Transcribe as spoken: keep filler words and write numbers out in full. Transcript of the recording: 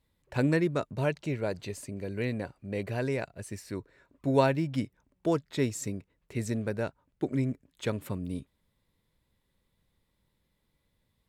ꯊꯪꯅꯔꯤꯕ ꯚꯥꯔꯠꯀꯤ ꯔꯥꯖ꯭ꯌꯁꯤꯡꯒ ꯂꯣꯏꯅꯅ ꯃꯦꯘꯥꯂꯌꯥ ꯑꯁꯤꯁꯨ ꯄꯨꯋꯥꯔꯤꯒꯤ ꯄꯣꯠ ꯆꯩꯁꯤꯡ ꯊꯤꯖꯤꯟꯕꯗ ꯄꯨꯛꯅꯤꯡ ꯆꯪꯐꯝꯅꯤ꯫